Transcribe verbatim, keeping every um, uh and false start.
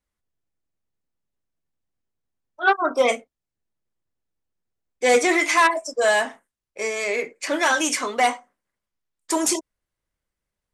哦，对对，就是他这个呃成长历程呗，中青。